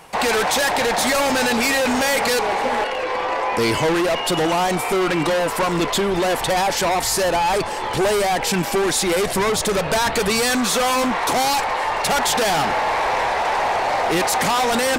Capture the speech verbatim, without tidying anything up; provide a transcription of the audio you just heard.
Check it, it's Yeoman, and he didn't make it. They hurry up to the line, third and goal from the two, left hash, offset eye, play action for C A, throws to the back of the end zone, caught, touchdown. It's Colin Anderson.